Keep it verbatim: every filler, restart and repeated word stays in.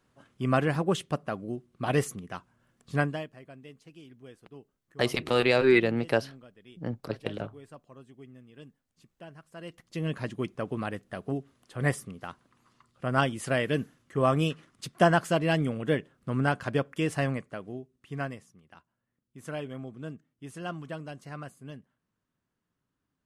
이 말을 하고 싶었다고 말했습니다. 지난달 발간된 책의 일부에서도 Ahí sí podría vivir en mi casa, en cualquier lado. 벌어지고 있는 일은 집단 학살의 특징을 가지고 있다고 말했다고 전했습니다. 그러나 이스라엘은 교황이 집단 학살이란 용어를 너무나 가볍게 사용했다고 비난했습니다. 이스라엘 외무부는 이슬람 무장단체 하마스는